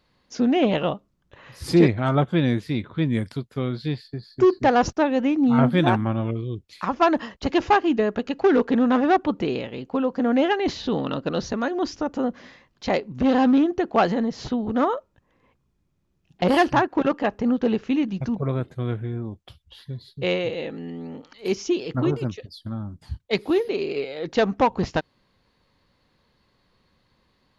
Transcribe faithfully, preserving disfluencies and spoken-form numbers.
su nero. Sì, Cioè, alla fine sì, quindi è tutto, sì, sì, sì, tutta sì. la storia dei Alla fine ninja amano tutti. ah, fanno- cioè che fa ridere perché quello che non aveva poteri, quello che non era nessuno, che non si è mai mostrato, cioè veramente quasi a nessuno, in Sì, realtà è quello che ha tenuto le file di è quello che ha tutti. tenuto fede tutto. Sì, sì, sì. E, e sì, e Una quindi cosa c'è impressionante. e quindi c'è un po' questa